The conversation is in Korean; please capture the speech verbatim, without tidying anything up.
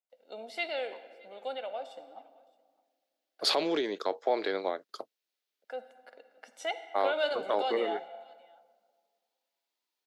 음식을 물건이라고 할 수 있나? 사물이니까 포함되는 거 아닐까? 그, 그 그치? 아, 그러면은 물건이야. 어,